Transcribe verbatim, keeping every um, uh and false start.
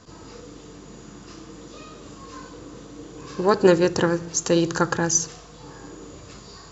вот на ветрова стоит как раз